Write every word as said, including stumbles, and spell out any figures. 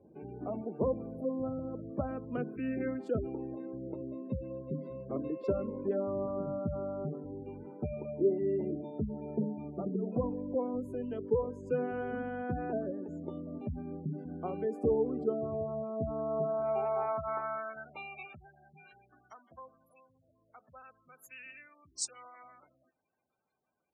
I'm hopeful about my future. I'm the champion. Yeah. I'm the workhorse in the process. I'm a soldier. I'm hopeful about my future.